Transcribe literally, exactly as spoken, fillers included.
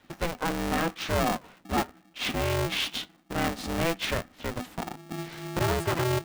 something unnatural that changed man's nature through the fall. Realize that